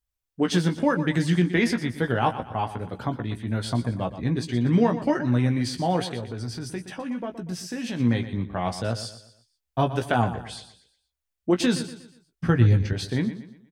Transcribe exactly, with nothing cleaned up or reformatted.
which is important because you can basically figure out the profit of a company if you know something about the industry. And then more importantly, in these smaller scale businesses, they tell you about the decision-making process of the founders, which is pretty interesting.